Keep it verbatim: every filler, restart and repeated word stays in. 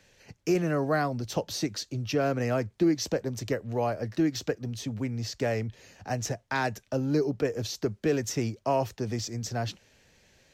in and around the top six in Germany. I do expect them to get right. I do expect them to win this game and to add a little bit of stability after this international.